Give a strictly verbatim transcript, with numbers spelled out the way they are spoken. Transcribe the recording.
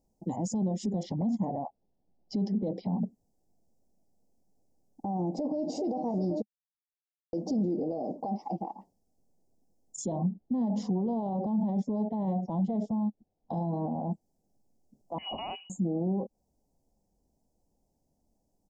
蓝色的是个什么材料，就特别漂亮。嗯，这回去的话，你就近距离的观察一下吧。行，那除了刚才说带防晒霜、呃，防服。